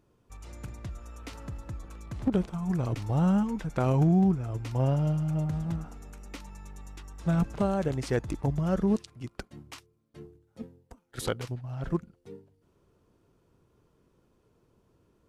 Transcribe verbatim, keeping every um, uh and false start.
Udah tahu lama, udah tahu lama. Kenapa ada inisiatif memarut gitu? Harus ada memarut.